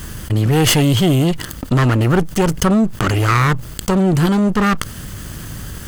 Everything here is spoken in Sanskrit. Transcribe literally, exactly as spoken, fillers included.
निवेशैः मम निवृत्त्यर्थं पर्याप्तं धनं प्राप्तं।